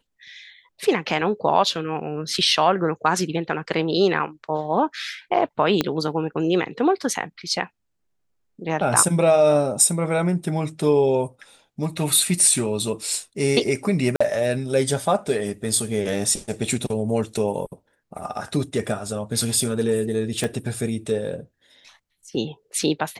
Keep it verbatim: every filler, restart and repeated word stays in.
fino a che non cuociono, si sciolgono quasi, diventa una cremina un po', e poi lo uso come condimento. È molto semplice, in Ah, realtà. sembra, sembra veramente molto, molto sfizioso e, Sì. e quindi beh, l'hai già fatto e penso che sia piaciuto molto a, a tutti a casa, no? Penso che sia una delle, delle ricette preferite. Sì, sì, pasta